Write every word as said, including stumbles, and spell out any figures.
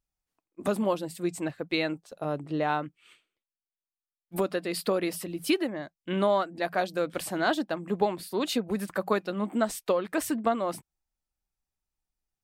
возможность выйти на хэппи-энд для вот этой истории с элитидами, но для каждого персонажа там в любом случае будет какой-то, ну, настолько судьбоносный.